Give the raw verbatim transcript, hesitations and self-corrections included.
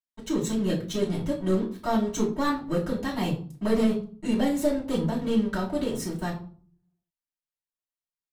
chủ doanh nghiệp chưa nhận thức đúng, còn chủ quan với công tác này. Mới đây, Ủy ban nhân dân tỉnh Bắc Ninh có quyết định xử phạt